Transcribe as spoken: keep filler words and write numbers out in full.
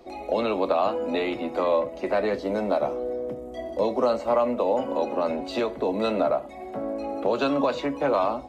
오늘보다 내일이 더 기다려지는 나라, 억울한 사람도 억울한 지역도 없는 나라, 도전과 실패가